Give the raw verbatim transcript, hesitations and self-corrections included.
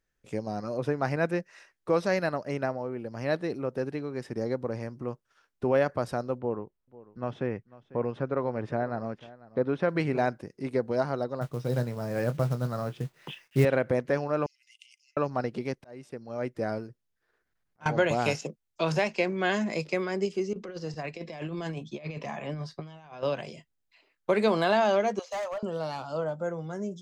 qué mano. O sea, imagínate cosas inano- inamovibles. Imagínate lo tétrico que sería que, por ejemplo, tú vayas pasando por, no sé, por un centro comercial en la noche. Que tú seas vigilante y que puedas hablar con las cosas inanimadas y vayas pasando en la noche. Y de repente es uno de los, de los maniquíes que está ahí, se mueva y te hable. Ah, pero es que, Compa. se- o sea, es que es más, es que es más difícil procesar que te hable un maniquí a que te hable, no sé, una lavadora ya. Porque una lavadora, tú sabes, bueno, la lavadora, pero un maniquí